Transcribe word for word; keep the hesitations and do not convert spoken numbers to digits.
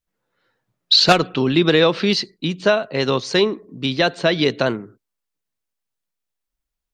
Sartu LibreOffice hitza edozein bilatzailetan.